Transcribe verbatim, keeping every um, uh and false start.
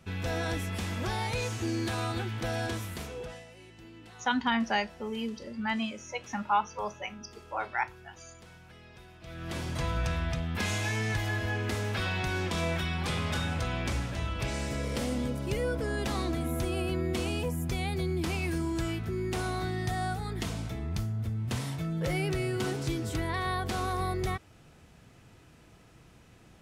Sometimes I've believed as many as six impossible things before breakfast.